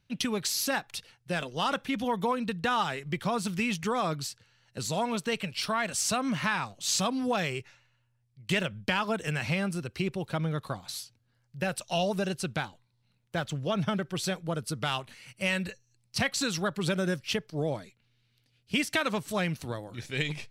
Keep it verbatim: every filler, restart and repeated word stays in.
to accept that a lot of people are going to die because of these drugs as long as they can try to somehow, some way, get a ballot in the hands of the people coming across. That's all that it's about. That's one hundred percent what it's about. And Texas Representative Chip Roy, he's kind of a flamethrower. You think?